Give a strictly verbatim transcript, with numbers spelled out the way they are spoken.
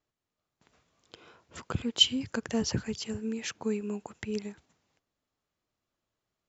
включи когда захотел мишку ему купили